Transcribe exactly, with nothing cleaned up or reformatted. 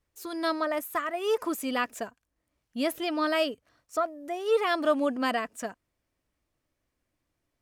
सुन्न मलाई साह्रै खुसी लाग्छ। यसले मलाई सधैँ राम्रो मुडमा राख्छ।